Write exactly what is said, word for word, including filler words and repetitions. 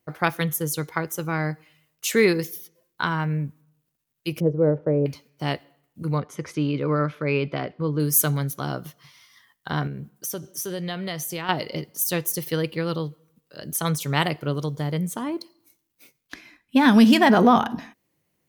our preferences or parts of our truth um, because we're afraid that we won't succeed, or we're afraid that we'll lose someone's love. Um, so, so the numbness, yeah, it, it starts to feel like you're a little, it sounds dramatic, but a little dead inside. Yeah. We hear that a lot.